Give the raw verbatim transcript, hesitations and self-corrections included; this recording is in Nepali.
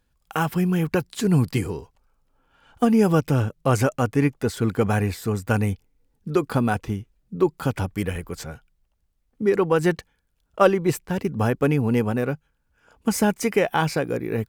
आफैमा एउटा चुनौती हो, अनि अब त अझ अतिरिक्त शुल्कबारे सोच्दा नै दुःखमाथि दुःख थपिरहेको छ। मेरो बजेट अलि विस्तारित भए पनि हुने भनेर म साँच्चिकै आशा गरिरहेको थिएँ।